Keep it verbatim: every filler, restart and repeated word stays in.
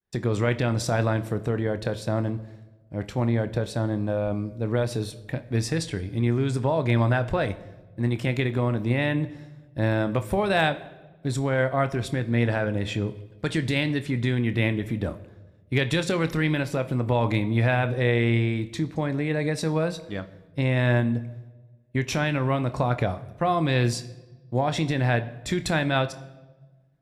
It goes right down the sideline for a thirty-yard touchdown and or twenty-yard touchdown, and um, the rest is is history. And you lose the ball game on that play, and then you can't get it going at the end. Um, before that is where Arthur Smith may have an issue, but you're damned if you do and you're damned if you don't. You got just over three minutes left in the ball game. You have a two-point lead, I guess it was. Yeah. And you're trying to run the clock out. The problem is Washington had two timeouts